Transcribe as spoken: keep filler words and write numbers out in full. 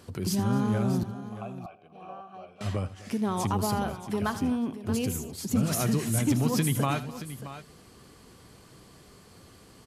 bist, ja. Ne? Ja. Aber genau, aber mal, wir machen nächstes. Ne? Also nein, sie musste nicht mal.